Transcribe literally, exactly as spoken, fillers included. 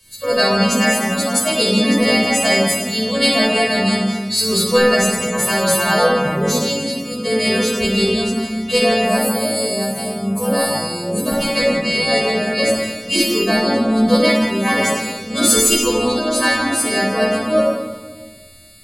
Protagonistas posteriormente de la fiesta del festivo abiertan sus puertas este pasado sábado en Agustín, desde los pequeños que la café de la Nicolás, justamente porque ayer disfrutando un montón de actividades. No sé si como otros años el acuático